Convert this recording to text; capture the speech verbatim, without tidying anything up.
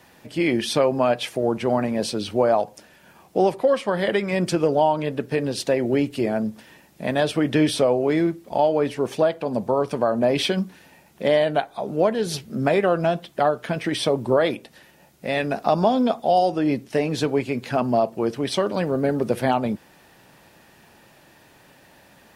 Thank you so much for joining us as well. Well, of course, we're heading into the long Independence Day weekend, and as we do so, we always reflect on the birth of our nation and what has made our, our country so great. And among all the things that we can come up with, we certainly remember the founding.